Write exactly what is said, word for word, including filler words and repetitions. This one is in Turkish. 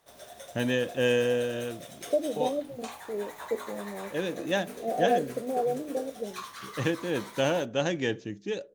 Hani, eee, Tabii, daha o genişliyor Evet, ya yani, Araştırma alanın daha geniş. evet, evet, daha daha gerçekçi.